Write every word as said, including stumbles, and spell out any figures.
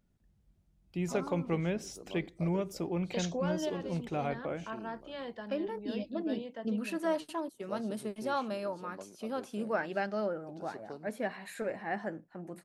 Dieser Kompromiss trägt nur zu Unkenntnis und Unklarheit bei. 哎，那你那你你不是在上学吗？你们学校没有吗？学校体育馆一般都有游泳馆呀，而且还水还很很不错。